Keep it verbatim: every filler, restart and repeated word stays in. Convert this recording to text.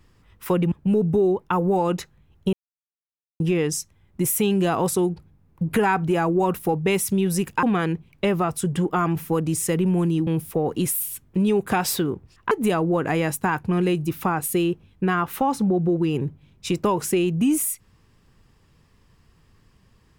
for the Mobo Award in years. The singer also grabbed the award for Best Music Woman ever to do am um, for the ceremony for East Newcastle. At the award, Ayra acknowledged the fact, say, na first Mobo win. She talk say this